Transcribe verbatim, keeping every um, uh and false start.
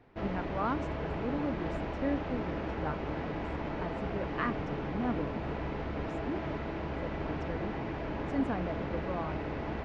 You have lost as little of your satirical wit, Doctor Reese, as of your active benevolence, Lord Pearson, said the attorney, since I met you abroad.